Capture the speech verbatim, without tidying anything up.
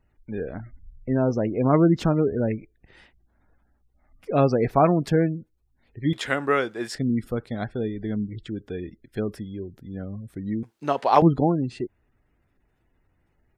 Yeah. And I was like, am I really trying to, like, I was like, if I don't turn. If you turn, bro, it's going to be fucking, I feel like they're going to hit you with the fail to yield, you know, for you. No, but I was going and shit.